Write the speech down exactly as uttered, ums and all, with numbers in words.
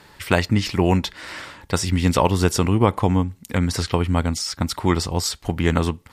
vielleicht nicht lohnt, dass ich mich ins Auto setze und rüberkomme, ähm, ist das, glaube ich, mal ganz ganz cool, das auszuprobieren. Also